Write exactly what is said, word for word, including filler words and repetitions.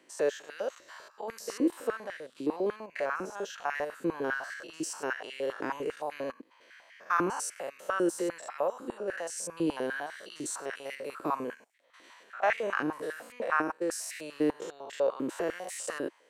Schrift und sind von der Region Gazastreifen nach Israel eingedrungen. Hamas-Kämpfer sind auch über das Meer nach Israel gekommen. Bei den Angriffen gab es viele Tote und Verletzte.